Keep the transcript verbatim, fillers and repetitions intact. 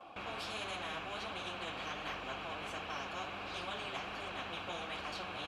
โอเคเลยนะเพราะว่าช่วงนี้ยิ่งเดินทางหนักแล้วพอมีสปาก็คิดว่ารีแลกซ์ขึ้นอะมีโปรไหมคะช่วงนี้